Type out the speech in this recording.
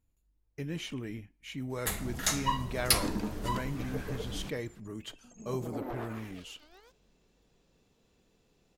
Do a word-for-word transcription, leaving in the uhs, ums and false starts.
Initially, she worked with Ian Garrow, arranging his escape route over the Pyrenees.